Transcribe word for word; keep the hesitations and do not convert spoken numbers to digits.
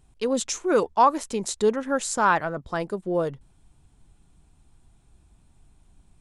It was true. Augustine stood at her side on a plank of wood.